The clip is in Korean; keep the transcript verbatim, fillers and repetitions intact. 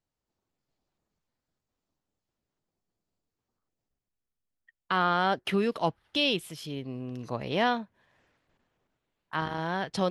아, 교육 업계에 있으신 거예요? 아,